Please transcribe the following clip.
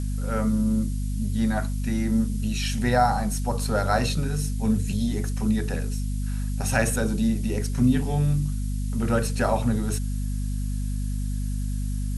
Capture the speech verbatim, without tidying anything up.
ähm, je nachdem, wie schwer ein Spot zu erreichen ist und wie exponiert er ist. Das heißt also, die, die Exponierung bedeutet ja auch eine gewisse